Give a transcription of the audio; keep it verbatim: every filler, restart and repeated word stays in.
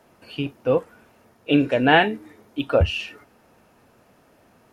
Egipto, en Canaán y Kush.